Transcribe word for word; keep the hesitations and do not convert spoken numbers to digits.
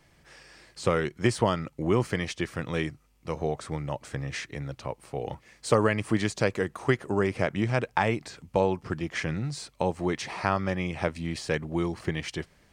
So this one will finish differently. The Hawks will not finish in the top four. So, Ren, if we just take a quick recap, you had eight bold predictions, of which how many have you said will finish differently?